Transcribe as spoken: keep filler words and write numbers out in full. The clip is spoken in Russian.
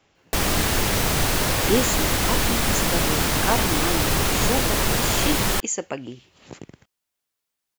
Песня пахнет с тобой, карманы, шуба, щит и сапоги.